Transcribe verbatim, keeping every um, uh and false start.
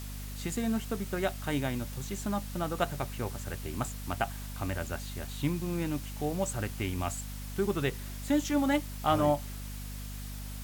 市勢の人々や海外の都市スナップなどが高く評価されています。またカメラ雑誌や新聞への寄稿もされています。ということで先週もねあの、はい